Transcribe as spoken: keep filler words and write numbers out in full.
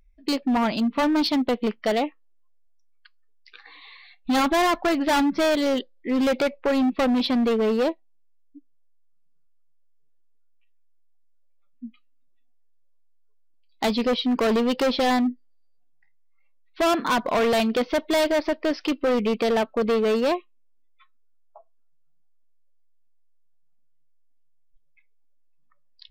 Click more information पे click करें। यहाँ पर आपको एग्जाम से रिलेटेड पूरी इंफॉर्मेशन दी गई है। एजुकेशन क्वालिफिकेशन, फॉर्म आप ऑनलाइन कैसे अप्लाई कर सकते हैं उसकी पूरी डिटेल आपको दी गई है।